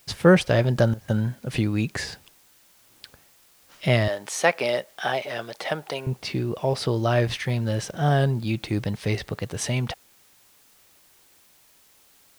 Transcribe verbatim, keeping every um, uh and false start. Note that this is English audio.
First, I haven't done this in a few weeks. And second, I am attempting to also live stream this on YouTube and Facebook at the same time.